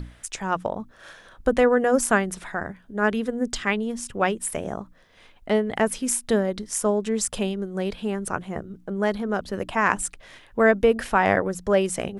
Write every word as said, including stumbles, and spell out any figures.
travel. But there were no signs of her, not even the tiniest white sail. And as he stood, soldiers came and laid hands on him and led him up to the cask, where a big fire was blazing